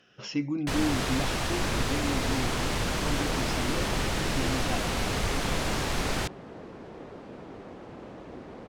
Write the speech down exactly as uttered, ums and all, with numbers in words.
Segundo Marco